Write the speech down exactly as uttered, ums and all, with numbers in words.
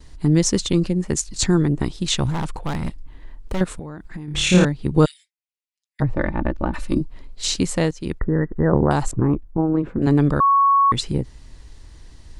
and Missus Jenkins is determined that he shall have quiet. Therefore, I am sure he will," Arthur added, laughing. "She says he appeared ill last night, only from the number of he had